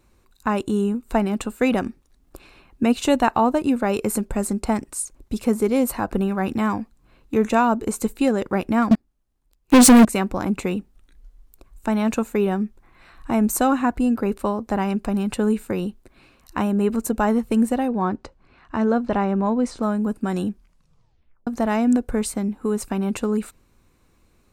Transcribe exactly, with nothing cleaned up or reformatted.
that is financial freedom. Make sure that all that you write is in present tense, because it is happening right now. Your job is to feel it right now. Here's an example entry. Financial freedom. I am so happy and grateful that I am financially free. I am able to buy the things that I want. I love that I am always flowing with money. I love that I am the person who is financially free.